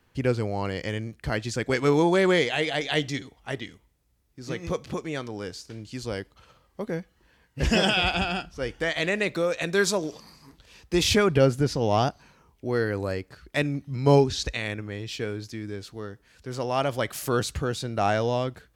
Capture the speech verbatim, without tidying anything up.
He doesn't want it. And then Kaiji's like, wait, wait, wait, wait, wait. I, I, I do. I do. He's like, put put me on the list. And he's like, okay. It's like that. And then it goes, and there's a, this show does this a lot where like, and most anime shows do this where there's a lot of like first person dialogue